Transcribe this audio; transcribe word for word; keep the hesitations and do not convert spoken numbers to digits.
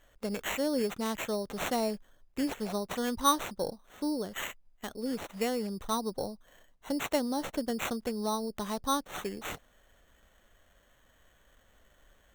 then it surely is natural to say, these results are impossible, foolish, at least very improbable, since there must have been something wrong with the hypotheses.